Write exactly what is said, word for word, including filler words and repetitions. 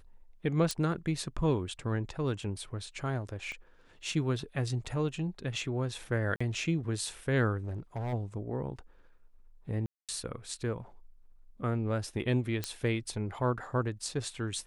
It must not be supposed her intelligence was childish. She was as intelligent as she was fair, and she was fairer than all the world, and so still, unless the envious fates and hard-hearted sisters